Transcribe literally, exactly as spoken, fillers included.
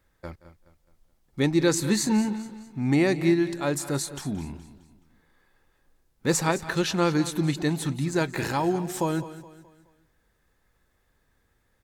Wenn dir das Wissen mehr gilt als das Tun, weshalb, Krishna, willst du mich denn zu dieser grauenvollen